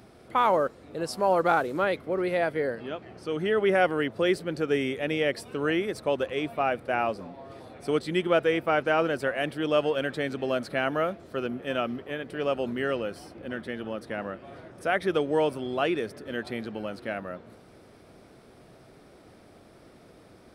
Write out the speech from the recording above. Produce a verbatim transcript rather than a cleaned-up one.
power in a smaller body. Mike, what do we have here? Yep. So here we have a replacement to the N E X three. It's called the A five thousand. So what's unique about the A five thousand is our entry-level interchangeable lens camera for the in a entry-level mirrorless interchangeable lens camera. It's actually the world's lightest interchangeable lens camera.